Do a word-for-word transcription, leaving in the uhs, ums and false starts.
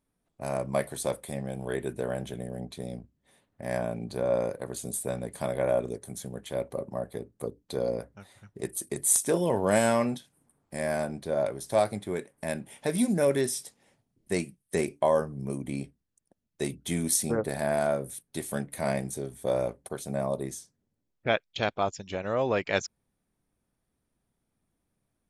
Uh, Microsoft came in, raided their engineering team, and uh, ever since then they kind of got out of the consumer chatbot market. But uh, Okay. it's it's still around, and uh, I was talking to it. And have you noticed they they are moody? They do seem For to have different kinds of uh, personalities. chat chatbots in general, like as